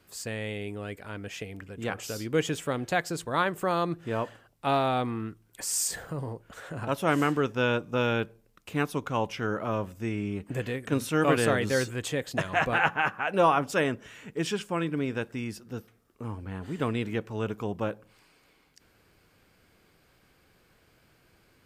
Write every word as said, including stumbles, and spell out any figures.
saying like, I'm ashamed that George yes. W. Bush is from Texas, where I'm from. Yep. Um, so that's why I remember the, the cancel culture of the, the di- conservatives. Oh, sorry. They're the chicks now, but no, I'm saying it's just funny to me that these, the, oh man, we don't need to get political, but